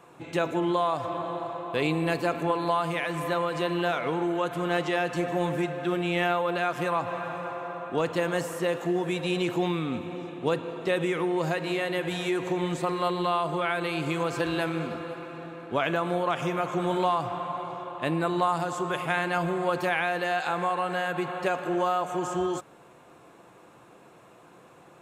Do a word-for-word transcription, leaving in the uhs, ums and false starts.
اتقوا الله، فإن تقوى الله عز وجل عروة نجاتكم في الدنيا والآخرة. وتمسكوا بدينكم واتبعوا هدي نبيكم صلى الله عليه وسلم. واعلموا رحمكم الله أن الله سبحانه وتعالى أمرنا بالتقوى خصوصا